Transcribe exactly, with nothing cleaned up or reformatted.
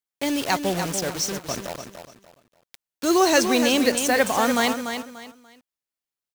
and the Apple One Services bundle. Google has renamed its set of online